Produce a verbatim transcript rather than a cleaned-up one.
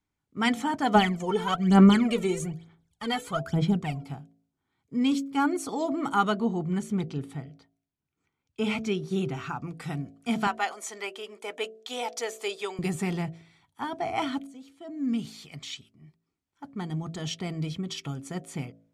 Mein Vater war ein wohlhabender Mann gewesen, ein erfolgreicher Banker. Nicht ganz oben, aber gehobenes Mittelfeld. Er hätte jede haben können. Er war bei uns in der Gegend der begehrteste Junggeselle, aber er hat sich für mich entschieden, hat meine Mutter ständig mit Stolz erzählt.